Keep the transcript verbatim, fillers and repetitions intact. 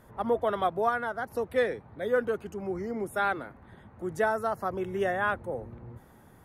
ama uko na mabwana, that's okay. Na hiyo ndio kitu muhimu sana, kujaza familia yako.